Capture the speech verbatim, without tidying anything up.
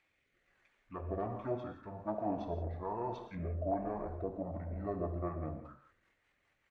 Las branquias están poco desarrolladas y la cola está comprimida lateralmente.